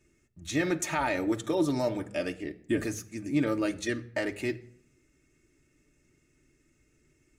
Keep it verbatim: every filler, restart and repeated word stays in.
gym attire, which goes along with etiquette, yes. because, you know, like gym etiquette,